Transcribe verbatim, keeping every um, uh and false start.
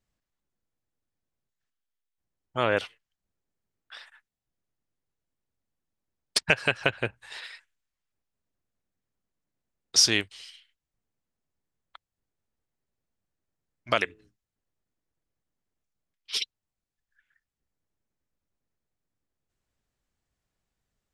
A ver. Sí, vale.